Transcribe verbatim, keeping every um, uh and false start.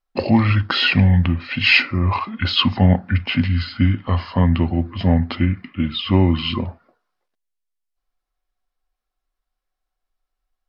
La projection de Fischer est souvent utilisée afin de représenter les oses.